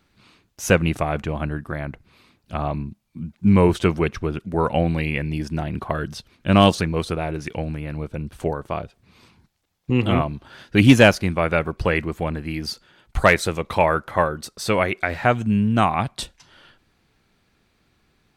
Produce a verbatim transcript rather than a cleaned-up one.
seventy-five to one hundred grand. Um, most of which was were only in these nine cards. And honestly, most of that is only in within four or five. Mm-hmm. Um, so he's asking if I've ever played with one of these price of a car cards. So I, I have not.